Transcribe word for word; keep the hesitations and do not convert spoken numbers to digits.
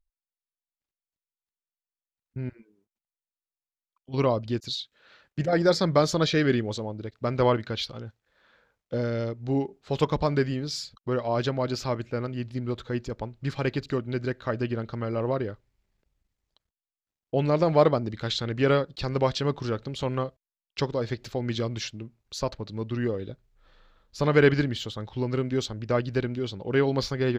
Hımm. Olur abi getir. Bir daha gidersen ben sana şey vereyim o zaman direkt. Bende var birkaç tane. Ee, bu foto kapan dediğimiz böyle ağaca mağaca sabitlenen yedi yirmi dört kayıt yapan bir hareket gördüğünde direkt kayda giren kameralar var ya. Onlardan var bende birkaç tane. Bir ara kendi bahçeme kuracaktım. Sonra çok da efektif olmayacağını düşündüm. Satmadım da duruyor öyle. Sana verebilirim istiyorsan. Kullanırım diyorsan. Bir daha giderim diyorsan. Oraya olmasına gerek